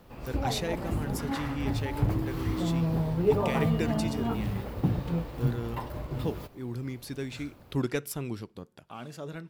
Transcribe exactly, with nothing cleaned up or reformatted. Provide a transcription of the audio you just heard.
तर अशा एका माणसाची ही अशा एका प्रोटॅगनिस्टची एक कॅरेक्टरची जर्नी आहे. तर हो, एवढं मी इप्सिताविषयी थोडक्यात सांगू शकतो आता. आणि साधारण